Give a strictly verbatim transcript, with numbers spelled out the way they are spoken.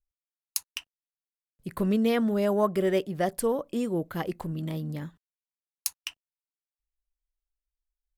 ikũmi na ĩmwe wongerere ithatũ igũka ikũmi na inya.